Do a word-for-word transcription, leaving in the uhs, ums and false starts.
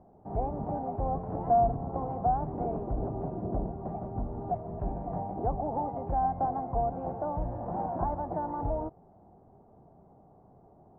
Henkinen tuoksu tarttui vaatteisiin. Joku huusi saatanan koditon, aivan sama mun.